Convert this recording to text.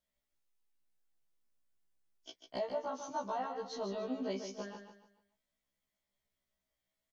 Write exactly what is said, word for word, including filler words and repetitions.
Evet, aslında bayağıdır çalıyorum da işte